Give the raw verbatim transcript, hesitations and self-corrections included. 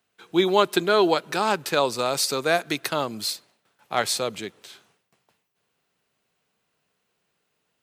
We want to know what God tells us, so that becomes our subject.